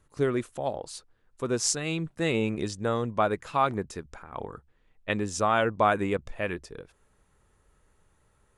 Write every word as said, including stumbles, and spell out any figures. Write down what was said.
Clearly false, for the same thing is known by the cognitive power and desired by the appetitive.